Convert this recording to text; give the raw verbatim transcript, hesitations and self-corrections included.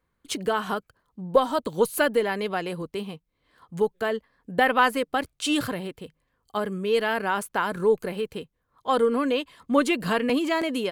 کچھ گاہک بہت غصہ دلانے والے ہوتے ہیں۔ وہ کل دروازے پر چیخ رہے تھے اور میرا راستہ روک رہے تھے، اور انہوں نے مجھے گھر نہیں جانے دیا!